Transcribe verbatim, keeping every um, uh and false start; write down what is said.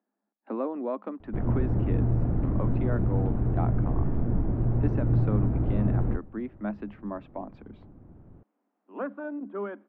Hello and welcome to the Quiz Kids from O T R gold dot com. This episode will begin after a brief message from our sponsors. Listen to it